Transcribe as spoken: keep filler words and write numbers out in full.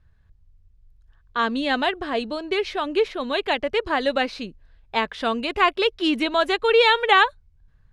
আমি আমার ভাইবোনদের সঙ্গে সময় কাটাতে ভালোবাসি। একসঙ্গে থাকলে কি যে মজা করি আমরা!